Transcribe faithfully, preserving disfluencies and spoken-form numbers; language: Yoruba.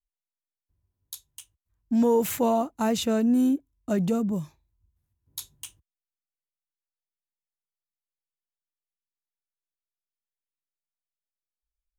Mo fọ aṣọ ní Ọjọ́bọ̀.